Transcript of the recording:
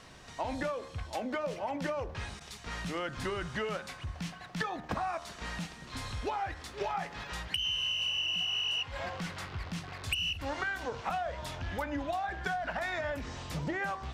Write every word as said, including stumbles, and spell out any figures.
On go, on go, on go. Good, good, good. Go, Pop. Wait, wait. Remember, hey, when you wipe that hand, give